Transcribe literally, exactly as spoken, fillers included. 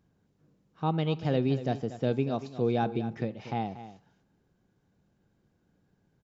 How many calories does a serving of Soya Beancurd have?